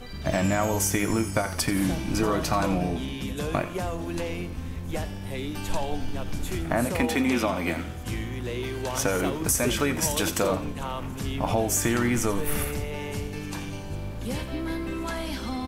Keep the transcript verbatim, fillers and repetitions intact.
And now we'll see it loop back to zero time or like, and it continues on again. So essentially this is just a, a whole series of